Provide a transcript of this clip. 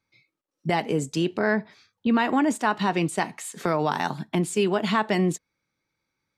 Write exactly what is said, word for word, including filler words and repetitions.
that is deeper, you might want to stop having sex for a while and see what happens